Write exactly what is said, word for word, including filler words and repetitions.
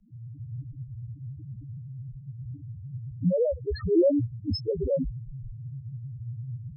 Инстаграм.